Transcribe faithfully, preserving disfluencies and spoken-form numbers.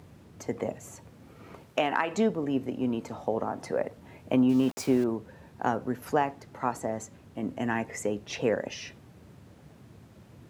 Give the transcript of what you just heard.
to this. And I do believe that you need to hold on to it, and you need to uh, reflect, process, and, and I say cherish